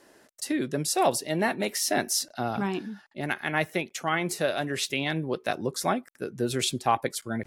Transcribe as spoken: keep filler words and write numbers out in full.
too themselves. And that makes sense. Uh, right. And, and I think trying to understand what that looks like, th- those are some topics we're going to